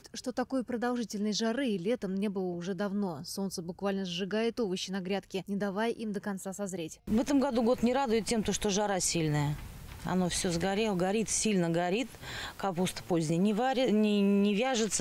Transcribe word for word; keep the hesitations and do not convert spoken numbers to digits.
что такой продолжительной жары летом не было уже давно. Солнце буквально сжигает овощи на грядке, не давая им до конца созреть. В этом году год не радует тем, что жара сильная. Оно все сгорело, горит, сильно горит. Капуста поздняя не, варит, не, не вяжется.